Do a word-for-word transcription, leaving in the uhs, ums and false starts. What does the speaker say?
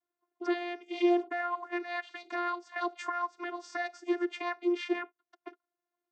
Lady and Bell, and Ashley Giles helped Trials Middlesex get the championship.